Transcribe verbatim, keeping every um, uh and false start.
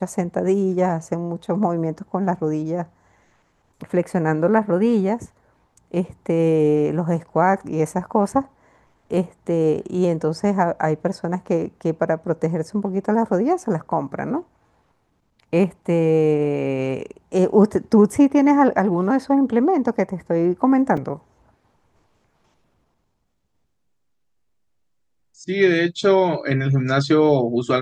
muchas sentadillas, hacen muchos movimientos con las rodillas, flexionando las rodillas, este, los squats y esas cosas. Este, y entonces ha- hay personas que, que para protegerse un poquito las rodillas se las compran, ¿no? Este, eh, usted- ¿tú sí tienes al- alguno de esos implementos que te estoy comentando? Sí, de hecho, en el gimnasio usualmente